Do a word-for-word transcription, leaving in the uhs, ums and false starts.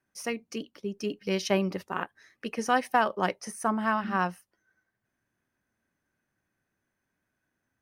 so deeply, deeply ashamed of that, because I felt like to somehow have